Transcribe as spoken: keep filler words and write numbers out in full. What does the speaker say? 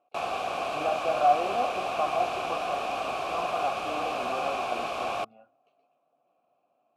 El aserradero es famoso por su asociación con la fiebre del oro de California.